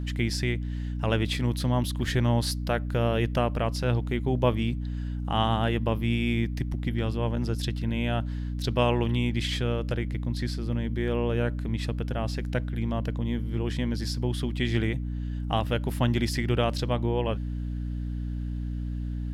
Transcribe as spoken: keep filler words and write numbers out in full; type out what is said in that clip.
casey, ale většinou, co mám zkušenost, tak je ta práce hokejkou baví a je baví ty puky vyhazovat ven ze třetiny a třeba loni, když tady ke konci sezony byl jak Míša Petrásek, tak Klíma, tak oni vyloženě mezi sebou soutěžili a jako fandili si, kdo dá třeba gól.